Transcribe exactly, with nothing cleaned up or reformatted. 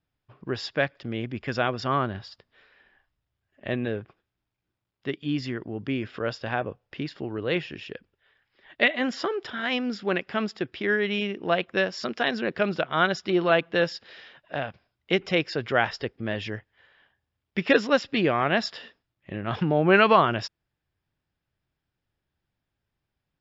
respect me because I was honest. And the the easier it will be for us to have a peaceful relationship. And, and sometimes when it comes to purity like this, sometimes when it comes to honesty like this, uh, it takes a drastic measure. Because let's be honest, in a moment of honesty,